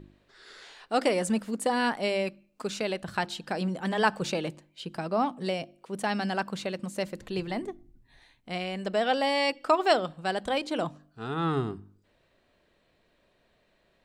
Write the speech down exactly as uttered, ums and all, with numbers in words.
אוקיי, אז מקבוצה כושלת אחת, עם הנהלה כושלת, שיקגו, לקבוצה עם הנהלה כושלת נוספת, קליבלנד. נדבר על קורבר ועל הטרייד שלו. אה.